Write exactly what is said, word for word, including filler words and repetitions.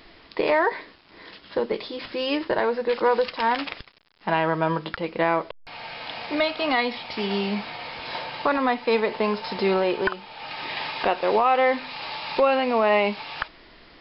there so that he sees that I was a good girl this time. And I remembered to take it out. Making iced tea. One of my favorite things to do lately. Got their water, boiling away.